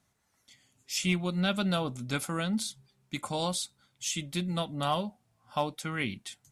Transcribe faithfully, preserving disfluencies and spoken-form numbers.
She would never know the difference, because she did not know how to read.